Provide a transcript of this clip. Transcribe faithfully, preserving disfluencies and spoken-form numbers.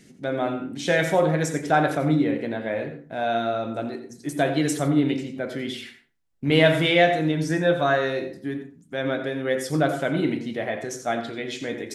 wenn man, stell dir vor, du hättest eine kleine Familie generell, ähm, dann ist da jedes Familienmitglied natürlich mehr wert in dem Sinne, weil du, wenn, man, wenn du jetzt hundert Familienmitglieder hättest, rein theoretisch mit